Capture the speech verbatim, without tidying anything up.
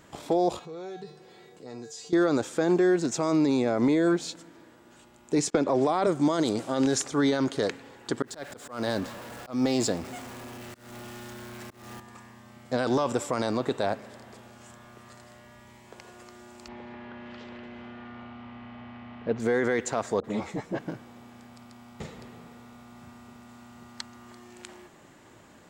full hood, and it's here on the fenders, it's on the uh, mirrors. They spent a lot of money on this three M kit to protect the front end. Amazing. And I love the front end, look at that. It's very, very tough looking.